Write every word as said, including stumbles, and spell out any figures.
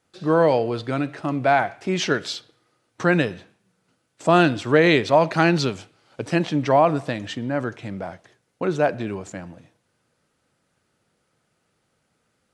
girl was going to come back. T-shirts printed, funds raised, all kinds of attention drawn to things. She never came back. What does that do to a family?